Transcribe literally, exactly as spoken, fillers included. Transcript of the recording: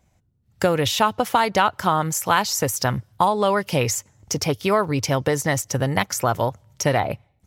Go to shopify.com slash system, all lowercase, to take your retail business to the next level today.